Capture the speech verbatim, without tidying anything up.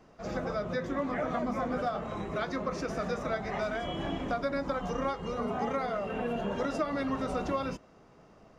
ಸಂಘದ ಅಧ್ಯಕ್ಷರು ಮತ್ತು ನಮ್ಮ ಸಂಘದ ರಾಜ್ಯ ಪರಿಷತ್ ಸದಸ್ಯರಾಗಿದ್ದಾರೆ. ತದನಂತರ ಗುರ್ರ ಗುರ್ರ ಗುರುಸ್ವಾಮಿ ಎನ್ಬಿಟ್ಟು ಸಚಿವಾಲಯ